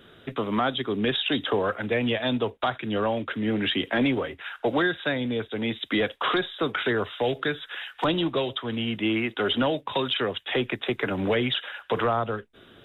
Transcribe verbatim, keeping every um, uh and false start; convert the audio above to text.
of a magical mystery tour, and then you end up back in your own community anyway. What we're saying is there needs to be a crystal clear focus. When you go to an E D, there's no culture of take a ticket and wait, but rather